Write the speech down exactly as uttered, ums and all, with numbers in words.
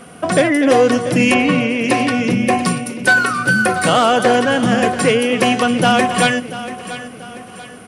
பெண்ணொருத்தி காதலன தேடி வந்தாள் கண்